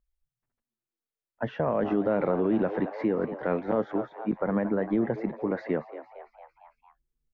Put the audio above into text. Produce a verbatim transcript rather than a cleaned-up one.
Això ajuda a reduir la fricció entre els ossos i permet la lliure circulació.